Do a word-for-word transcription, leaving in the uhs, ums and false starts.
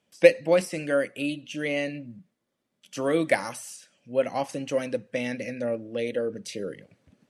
Spitboy singer Adrian Drogas would often join the band in their later material.